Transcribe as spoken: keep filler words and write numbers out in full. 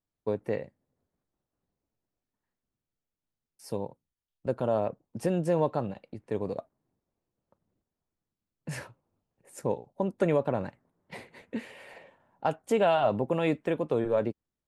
こえて、そう。だから、全然わかんない。言ってることが。そう。本当にわからない。あっちが僕の言ってることを理